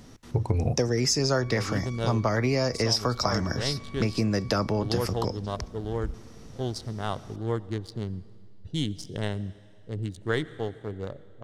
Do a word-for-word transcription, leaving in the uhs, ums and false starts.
僕も The races are different. Lombardia is for climbers, making the double difficult. The Lord pulls him out. The Lord gives him peace, and, and he's grateful for the